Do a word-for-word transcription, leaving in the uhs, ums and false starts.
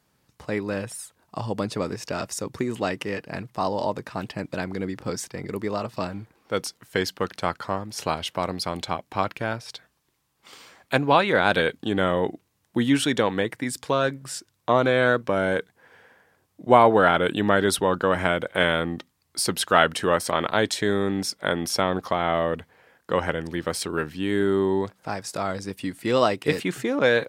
playlists, a whole bunch of other stuff. So please like it and follow all the content that I'm going to be posting. It'll be a lot of fun. That's facebook.com slash bottoms on top podcast. And while you're at it, you know, we usually don't make these plugs on air, but while we're at it, you might as well go ahead and subscribe to us on iTunes and SoundCloud. Go ahead and leave us a review. Five stars if you feel like it. If you feel it.